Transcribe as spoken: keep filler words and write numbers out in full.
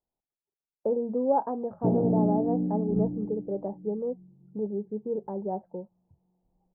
El dúo han dejado grabadas algunas interpretaciones de difícil hallazgo.